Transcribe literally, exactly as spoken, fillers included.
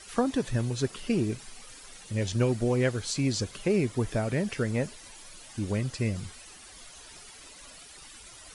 front of him was a cave, and as no boy ever sees a cave without entering it, he went in.